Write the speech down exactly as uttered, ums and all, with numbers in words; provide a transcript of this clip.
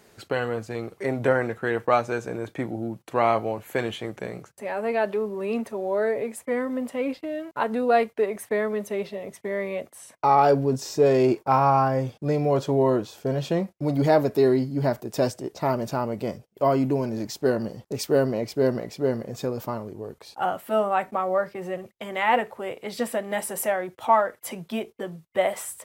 experimenting in during the creative process, and there's people who thrive on finishing things. See, I think I do lean toward experimentation. I do like the experimentation experience. I would say I lean more towards finishing. When you have a theory, you have to test it time and time again. All you're doing is experiment, experiment, experiment, experiment until it finally works. Uh, feeling like my work is in, inadequate is just a necessary part to get the best